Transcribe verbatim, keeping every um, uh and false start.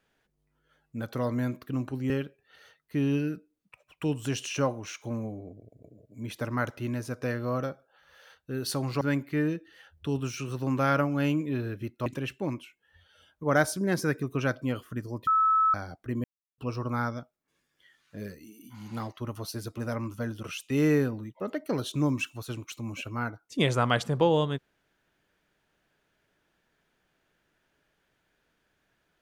Naturalmente que não podia que todos estes jogos com o mister Martínez até agora são jogos em que todos redondaram em uh, vitória de três pontos. Agora, à semelhança daquilo que eu já tinha referido relativamente à primeira pela jornada, uh, e, e na altura vocês apelidaram-me de velho do Restelo, e pronto, aqueles nomes que vocês me costumam chamar. Tinhas de dar mais tempo ao homem.